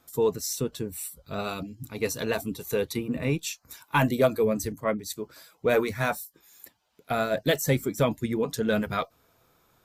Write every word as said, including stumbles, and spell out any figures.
for the sort of, um, I guess, eleven to thirteen age, and the younger ones in primary school, where we have, uh, let's say, for example, you want to learn about